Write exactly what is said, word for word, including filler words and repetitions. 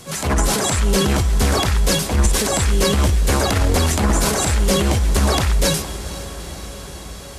ecstasy, ecstasy, ecstasy.